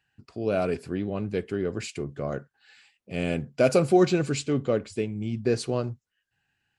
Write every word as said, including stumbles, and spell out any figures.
pull out a three one victory over Stuttgart. And that's unfortunate for Stuttgart because they need this one.